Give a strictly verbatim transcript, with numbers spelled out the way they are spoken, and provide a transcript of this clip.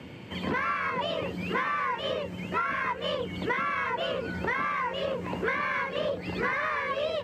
Mommy! Mommy! Mommy! Mommy! Mommy! Mommy!